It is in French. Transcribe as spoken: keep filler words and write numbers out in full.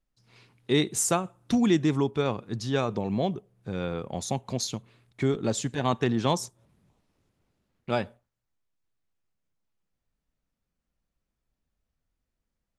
Et ça, tous les développeurs d'I A dans le monde euh, en sont conscients que la super intelligence, ouais,